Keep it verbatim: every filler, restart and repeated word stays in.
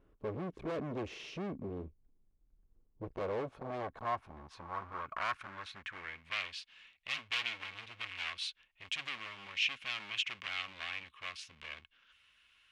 but he threatened to shoot me with that old familiar confidence in one who had often listened to her advice. Aunt Betty went into the house and to the room where she found Mister Brown lying across the bed.